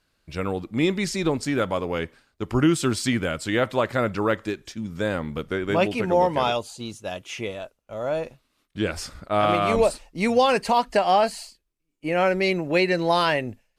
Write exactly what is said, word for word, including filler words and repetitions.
In general, me and B C don't see that, by the way. The producers see that, so you have to like kind of direct it to them. But they, they Mikey Mormiles sees that shit. All right. Yes. Um, I mean, you you want to talk to us? You know what I mean? Wait in line